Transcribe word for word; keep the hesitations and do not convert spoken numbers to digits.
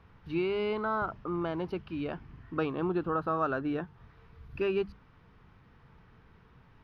ये ना मैंने चेक किया है, भाई ने मुझे थोड़ा सा हवाला दिया कि ये